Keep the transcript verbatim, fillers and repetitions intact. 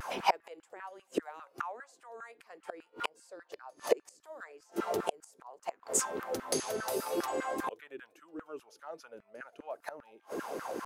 have been traveling throughout our story country in search of big stories in small towns. Located in Two Rivers, Wisconsin, and Manitowoc County,